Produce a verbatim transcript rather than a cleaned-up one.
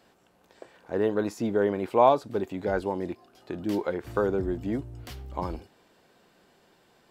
I didn't really see very many flaws, but if you guys want me to, to do a further review on